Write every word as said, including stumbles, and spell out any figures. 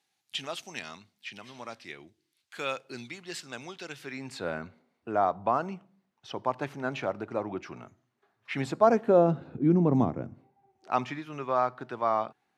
Cineva spunea, și n-am numărat eu, că în Biblie sunt mai multe referințe la bani sau partea financiară decât la rugăciune. Și mi se pare că e un număr mare. Am citit undeva câteva